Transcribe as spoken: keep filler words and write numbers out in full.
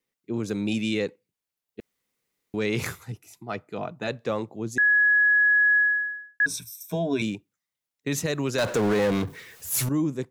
It was immediate. Way, like, my God, that dunk was, was fully, his head was at the rim, through the